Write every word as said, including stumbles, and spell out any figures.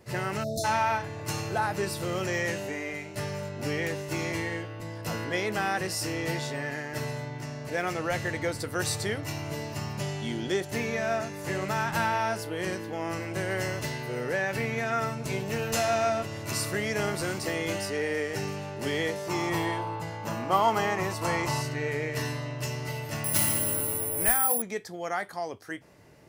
Come alive, life is for living with you. I've made my decision. Then on the record it goes to verse two. You lift me up, fill my eyes with wonder. Forever young in your love, this freedom's untainted. With you, no moment is wasted. Now we get to what I call a pre